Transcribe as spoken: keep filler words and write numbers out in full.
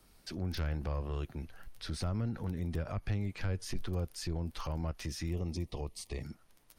unscheinbar wirken. Zusammen und in der Abhängigkeitssituation traumatisieren sie trotzdem.